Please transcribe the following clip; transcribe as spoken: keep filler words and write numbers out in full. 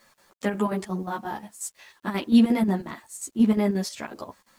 they're going to love us, uh, even in the mess, even in the struggle.